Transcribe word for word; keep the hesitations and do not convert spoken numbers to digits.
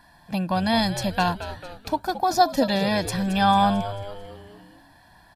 된 거는 제가 토크 콘서트를 작년